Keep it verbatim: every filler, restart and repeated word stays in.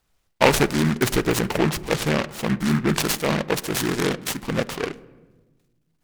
Außerdem ist er der Synchronsprecher von Dean Winchester aus der Serie Supernatural.